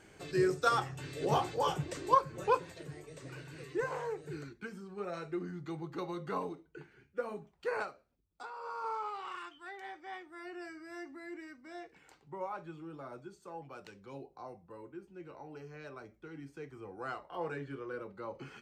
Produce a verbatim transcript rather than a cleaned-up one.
Do you stop? What? What? What? What? Yeah. This is what I knew he was gonna become a goat. No cap. Ah, bring that back, bring that back, bring that back. Bro, I just realized this song about to go out, bro. This nigga only had like thirty seconds of rap. Oh, they should have let him go.